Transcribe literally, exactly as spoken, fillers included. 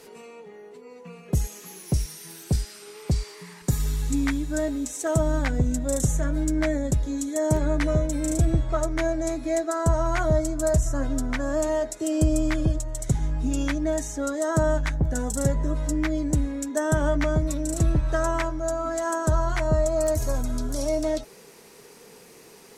ඉවනිසා ඉවසන්න කියා මං පමන ගෙවා ඉවසන්න ඇති හීන සොයා තව දුක් වින්දා මං තාම ඔයා ඒ දන්නේ නැති